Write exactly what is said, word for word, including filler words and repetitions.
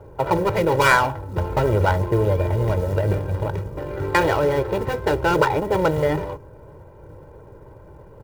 Họ không có thay đồ vào. Có nhiều bạn chưa là vẽ nhưng mà nhận vẽ được các bạn. Trao dồi kiến thức từ cơ bản cho mình nè.